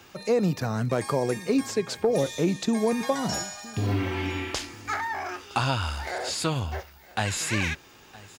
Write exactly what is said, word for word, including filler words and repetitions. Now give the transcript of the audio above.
Anytime by calling eight six four, eight two one five. Ah, so I see.